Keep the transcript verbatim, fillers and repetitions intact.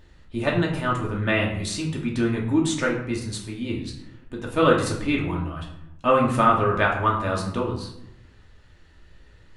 He had an encounter with a man who seemed to be doing a good straight business for years, but the fellow disappeared one night, owing father about one thousand dollars.